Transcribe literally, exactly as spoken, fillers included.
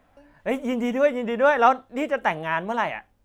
เฮ้ยยินดีด้วยยินดีด้วยแล้วนี่จะแต่งงานเมื่อไหร่อ่ะ